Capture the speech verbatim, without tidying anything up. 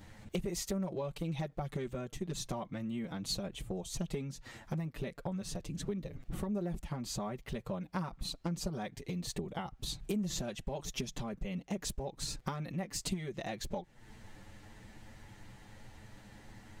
If it's still not working, head back over to the Start menu and search for Settings, and then click on the Settings window. From the left hand side, click on Apps and select Installed Apps. In the search box, just type in Xbox, and next to the Xbox